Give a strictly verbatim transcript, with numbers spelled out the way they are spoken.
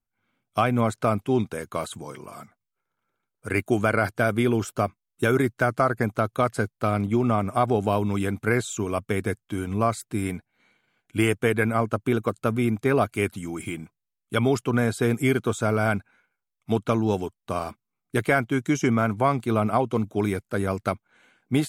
Ainoastaan tuntee kasvoillaan. Riku värähtää vilusta ja yrittää tarkentaa katsettaan junan avovaunujen pressuilla peitettyyn lastiin, liepeiden alta pilkottaviin telaketjuihin ja mustuneeseen irtosälään, mutta luovuttaa ja kääntyy kysymään vankilan autonkuljettajalta, mistä